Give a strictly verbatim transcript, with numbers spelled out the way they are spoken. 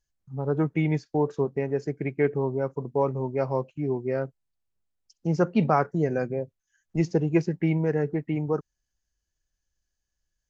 हमारा जो team sports होते हैं, जैसे क्रिकेट हो गया, फुटबॉल हो गया, हॉकी हो गया, इन सब की बात ही अलग है। जिस तरीके से टीम में रह के टीम वर्क